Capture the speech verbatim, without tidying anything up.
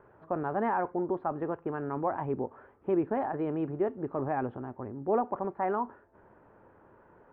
খন নাজানে আৰু কোনটো সাবজেক্টত কিমান নম্বৰ আহিব সেই বিষয়ে আজি আমি ভিডিঅ'ত বিশদভাৱে আলোচনা কৰিম বলক প্ৰথম চাই লওঁ